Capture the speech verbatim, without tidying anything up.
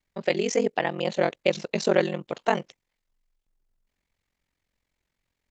felices y para mí eso era, eso, eso era lo importante.